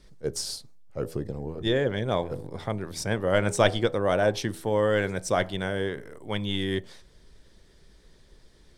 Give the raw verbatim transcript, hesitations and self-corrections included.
it's hopefully going to work. Yeah, man, I'll one hundred percent, bro. And it's like you got the right attitude for it, and it's like, you know, when you